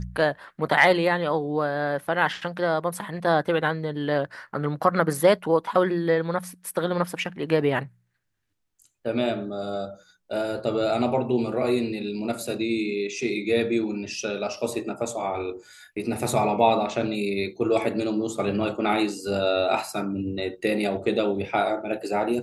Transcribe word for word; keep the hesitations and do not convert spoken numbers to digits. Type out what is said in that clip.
متعالي يعني، او فانا عشان كده بنصح ان انت تبعد عن ال- عن المقارنه بالذات، وتحاول المنافسه تستغل المنافسه بشكل ايجابي يعني. تمام. آه، آه، طب انا برضو من رايي ان المنافسه دي شيء ايجابي، وان الش- الاشخاص يتنافسوا على يتنافسوا على بعض عشان ي- كل واحد منهم يوصل ان هو يكون عايز آه، احسن من التاني او كده، ويحقق مراكز عاليه.